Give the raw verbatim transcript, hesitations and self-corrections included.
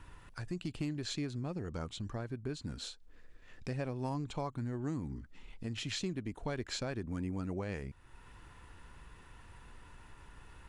I think he came to see his mother about some private business. They had a long talk in her room, and she seemed to be quite excited when he went away.